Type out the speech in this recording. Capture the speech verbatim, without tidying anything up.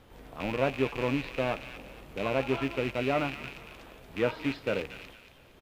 a un radiocronista della Radio Svizzera Italiana di assistere